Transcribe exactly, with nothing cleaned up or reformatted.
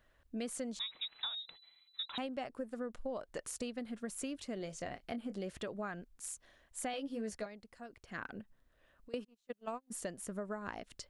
Messenger came back with the report that Stephen had received her letter and had left at once, saying he was going to Coketown, where he should long since have arrived.